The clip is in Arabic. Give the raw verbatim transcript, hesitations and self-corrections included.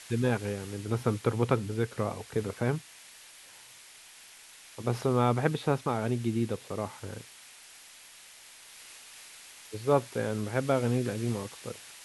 دماغ يعني مثلا بتربطك بذكرى او كده، فاهم؟ بس ما بحبش اسمع اغاني جديده بصراحه يعني. بالظبط، يعني بحب اغاني القديمه اكتر.